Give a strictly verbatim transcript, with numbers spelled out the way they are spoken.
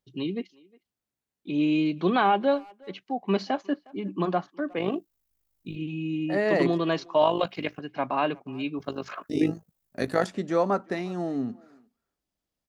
níveis. E do nada, eu, tipo, comecei a mandar super bem. E é, todo mundo na escola queria fazer trabalho comigo, fazer as coisas. É que eu acho que idioma tem um...